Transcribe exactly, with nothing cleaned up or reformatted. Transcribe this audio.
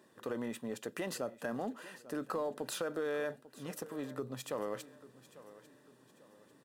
które mieliśmy jeszcze pięć lat temu, tylko potrzeby, nie chcę powiedzieć godnościowe, właśnie